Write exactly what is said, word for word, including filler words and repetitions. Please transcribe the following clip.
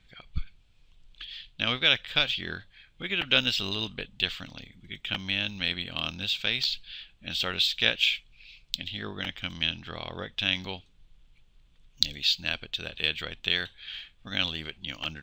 up. Now we've got a cut here. We could have done this a little bit differently. We could come in maybe on this face and start a sketch. And here we're going to come in, draw a rectangle, maybe snap it to that edge right there. We're going to leave it, you know, under